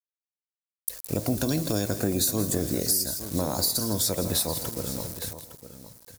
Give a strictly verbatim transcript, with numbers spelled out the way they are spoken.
L'appuntamento era per il sorgere di essa, ma l'astro non sarebbe sorto quella notte.